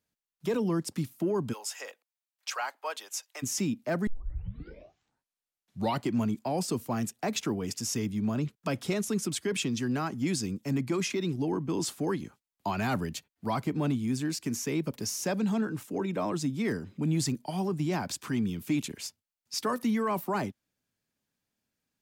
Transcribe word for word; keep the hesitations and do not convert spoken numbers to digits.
Get alerts before bills hit. Track budgets and see every... Rocket Money also finds extra ways to save you money by canceling subscriptions you're not using and negotiating lower bills for you. On average, Rocket Money users can save up to seven hundred forty dollars a year when using all of the app's premium features. Start the year off right